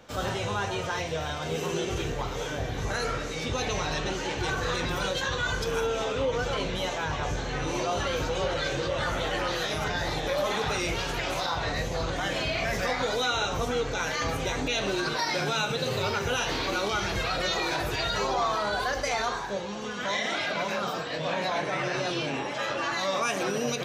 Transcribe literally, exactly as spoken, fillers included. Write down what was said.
ปกติเขามาทีซ้ายเดียววันนี้เขามีทีขวาด้วยคิดว่าจังหวะอะไรเป็นเปลี่ยนเกมแล้วเราชนะลูกแล้วเตะมีอาการครับเราเตะเขาก็เลยเขาไม่ได้แต่เขายุบไปเองเขาบอกว่าเขามีโอกาสอยากแก้มือแต่ว่าไม่ต้องต่อหนักก็ได้เราว่าแล้วแต่ครับผมผมผมผมว่าเห็น